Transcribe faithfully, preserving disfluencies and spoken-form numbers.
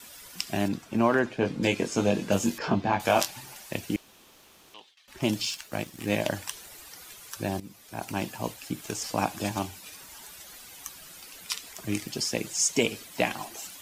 And in order to make it so that it doesn't come back up, if you pinch right there, then that might help keep this flap down. Or you could just say, stay down.